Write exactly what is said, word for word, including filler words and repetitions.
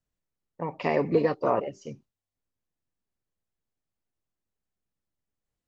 Ok, obbligatoria, sì.